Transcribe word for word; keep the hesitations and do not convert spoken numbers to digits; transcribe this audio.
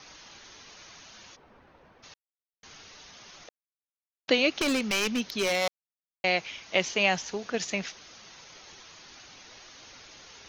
Tem aquele meme que é, é, é sem açúcar, sem